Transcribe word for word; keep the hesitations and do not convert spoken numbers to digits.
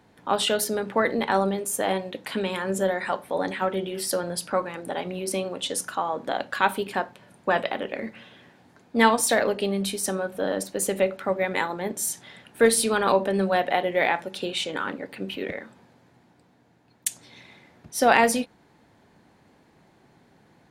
I'll show some important elements and commands that are helpful and how to do so in this program that I'm using, which is called the Coffee Cup Web Editor. Now we'll start looking into some of the specific program elements. First, you want to open the web editor application on your computer. So as you